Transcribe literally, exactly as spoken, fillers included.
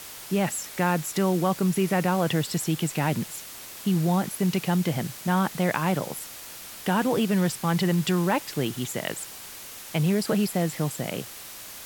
Yes, God still welcomes these idolaters to seek his guidance. He wants them to come to him, not their idols. God will even respond to them directly, he says. And here's what he says he'll say.